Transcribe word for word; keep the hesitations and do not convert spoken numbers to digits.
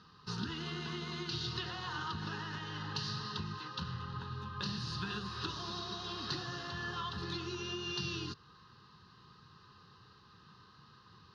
Licht der Welt, es wird dunkel auf nie.